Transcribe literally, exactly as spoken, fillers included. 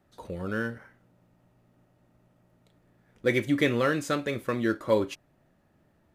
corner. Like, if you can learn something from your coach,